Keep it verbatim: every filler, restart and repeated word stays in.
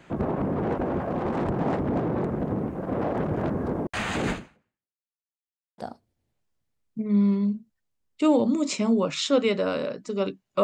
嗯，就我目前我涉猎的这个。